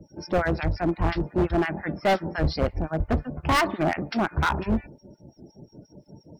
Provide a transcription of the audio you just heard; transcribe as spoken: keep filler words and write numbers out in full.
stores are sometimes even, I've heard sales associates are like, this is cashmere, it's not cotton.